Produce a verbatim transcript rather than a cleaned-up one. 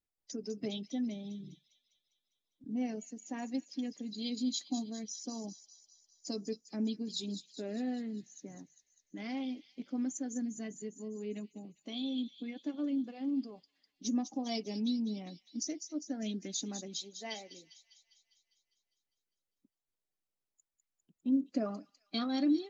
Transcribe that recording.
Tudo bem também. Meu, você sabe que outro dia a gente conversou sobre amigos de infância, né? E como essas amizades evoluíram com o tempo. E eu tava lembrando de uma colega minha, não sei se você lembra, chamada Gisele. Então, ela era minha